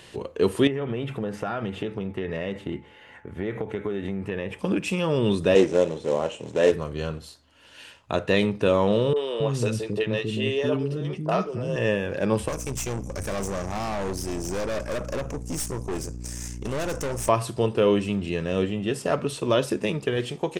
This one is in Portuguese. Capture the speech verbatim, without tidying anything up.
Eu fui realmente começar a mexer com internet, ver qualquer coisa de internet, quando eu tinha uns dez anos, eu acho, uns dez nove anos. Até então, o É, acesso à acesso à internet internet era muito era muito limitado, limitado. né? Eram só quem tinha aquelas lan houses, era, era, era pouquíssima coisa. E não era tão fácil quanto é hoje em dia, né? Hoje em dia você abre o celular, você tem internet em qualquer